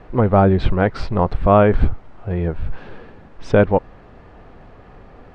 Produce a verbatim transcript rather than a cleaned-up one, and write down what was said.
my values from x, zero to five. I have said what